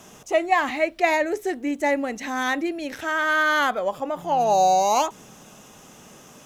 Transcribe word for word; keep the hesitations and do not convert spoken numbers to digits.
ฉันอยากให้แกรู้สึกดีใจเหมือนฉันที่มีค่าแบบว่าเขามาขอ